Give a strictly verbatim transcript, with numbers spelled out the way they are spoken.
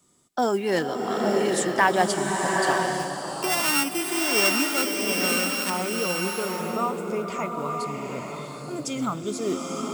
二月了嘛，二月初大家就要抢口罩。对啊，就是我那个时候呢，还有一个人不知道飞泰国还是什么的，那个机场就是